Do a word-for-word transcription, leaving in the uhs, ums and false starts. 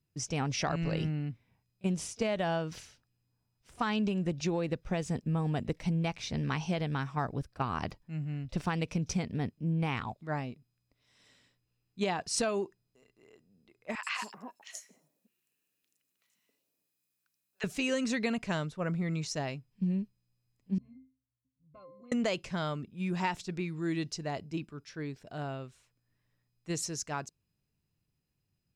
down sharply mm. instead of finding the joy, the present moment, the connection, my head and my heart with God, mm-hmm. to find the contentment now. Right. Yeah. So the feelings are going to come, is what I'm hearing you say. Mm-hmm. Mm-hmm. But when they come, you have to be rooted to that deeper truth of this is God's.